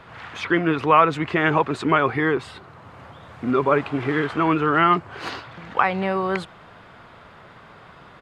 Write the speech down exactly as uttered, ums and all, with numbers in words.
screaming as loud as we can, hoping somebody will hear us. Nobody can hear us, no one's around. I knew it was